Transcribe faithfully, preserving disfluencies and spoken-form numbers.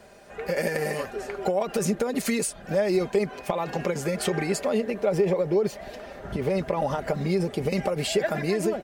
É, cotas, então é difícil, né? E eu tenho falado com o presidente sobre isso, então a gente tem que trazer jogadores que vêm para honrar a camisa, que vêm para vestir a camisa.